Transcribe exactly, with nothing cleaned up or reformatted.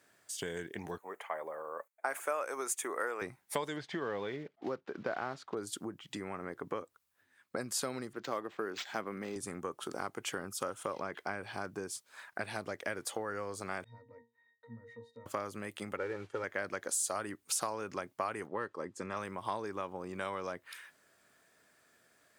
in working with Tyler. I felt it was too early. Felt it was too early. What the, the ask was, would you, do you want to make a book? And so many photographers have amazing books with Aperture, and so I felt like I had had this, I'd had like editorials and I'd had like commercial stuff I was making, but I didn't feel like I had like a solid, solid like body of work, like Zanelli Mahali level, you know, or like